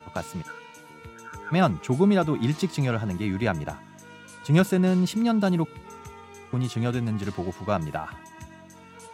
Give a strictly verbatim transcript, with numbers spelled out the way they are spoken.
것 같습니다. 그러면 조금이라도 일찍 증여를 하는 게 유리합니다. 증여세는 십 년 단위로 돈이 증여됐는지를 보고 부과합니다.